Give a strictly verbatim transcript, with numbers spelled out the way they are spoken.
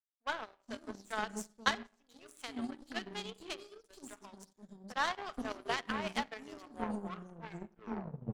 Well, said Lestrade, I've seen you handle a good many cases, Mister Holmes, but I don't know that I ever knew a more